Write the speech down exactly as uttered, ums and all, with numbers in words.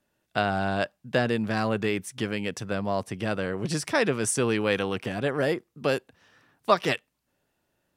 uh, that invalidates giving it to them altogether, which is kind of a silly way to look at it, right? But fuck it.